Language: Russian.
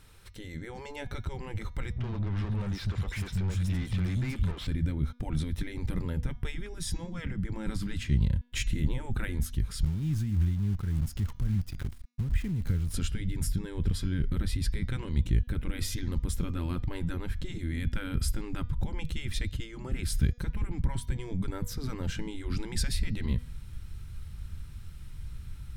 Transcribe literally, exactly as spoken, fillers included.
В Киеве у меня, как и у многих политологов, журналистов, общественных деятелей, да и просто рядовых пользователей интернета, появилось новое любимое развлечение – чтение украинских СМИ и заявлений украинских политиков. Вообще, мне кажется, что единственная отрасль российской экономики, которая сильно пострадала от Майдана в Киеве, это стендап-комики и всякие юмористы, которым просто не угнаться за нашими южными соседями.